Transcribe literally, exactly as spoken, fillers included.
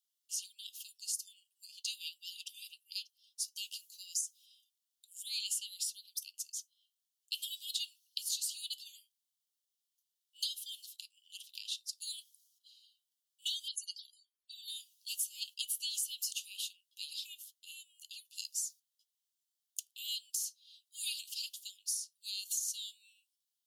So you're not focused on what you're doing while you're driving, right? So that can cause really serious circumstances. And now imagine it's just you in the car, no phone notifications, or no one's in the car, or let's say it's the same situation, but you have um, earplugs, and or you have headphones with some